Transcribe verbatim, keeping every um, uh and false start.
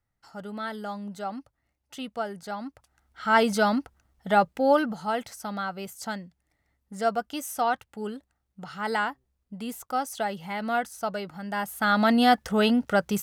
खेलहरूमा long jump, triple jump, high jump र पोल vault समावेश छन्, जबकि सट पुट, भाला, डिस्कस र ह्यामर सबैभन्दा सामान्य थ्रोइङ प्रतिस्पर्धाहरू हुन्।